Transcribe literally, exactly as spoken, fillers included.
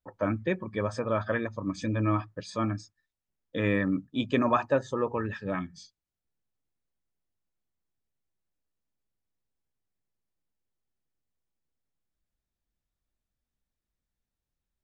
importante porque vas a trabajar en la formación de nuevas personas eh, y que no basta solo con las ganas.